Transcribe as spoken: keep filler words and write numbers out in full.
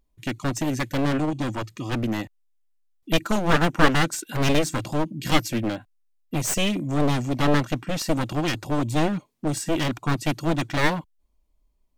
que contient exactement l'eau de votre robinet. EcoWater Products analyse votre eau gratuitement. Ainsi, vous ne vous demanderez plus si votre eau est trop dure ou si elle contient trop de chlore